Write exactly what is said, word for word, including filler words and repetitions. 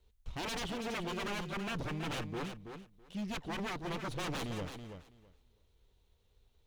থালা বাসনগুলো মেজে নেওয়ার জন্য ধন্যবাদ বোন। কি যে করবো তোমাকে সব জানি না।